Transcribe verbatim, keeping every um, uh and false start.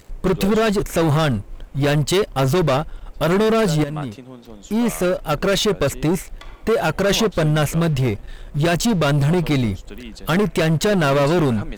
पृथ्वीराज चव्हाण यांचे आजोबा अर्णोराज यांनी इ स अकराशे पस्तीस ते अकराशे पन्नास मध्ये याची बांधणी केली आणि त्यांच्या नावावरून